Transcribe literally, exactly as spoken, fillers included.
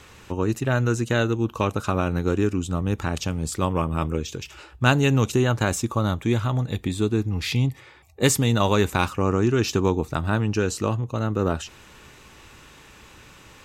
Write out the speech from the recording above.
آقای تیراندازی کرده بود، کارت خبرنگاری روزنامه پرچم اسلام رو هم همراهش داشت. من یه نکته‌ای هم تصحیح کنم، توی همون اپیزود نوشین اسم این آقای فخرآرایی رو اشتباه گفتم، همینجا اصلاح میکنم، ببخشید.